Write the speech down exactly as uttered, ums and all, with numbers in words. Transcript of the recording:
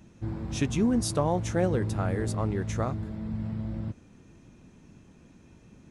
Should you install trailer tires on your truck?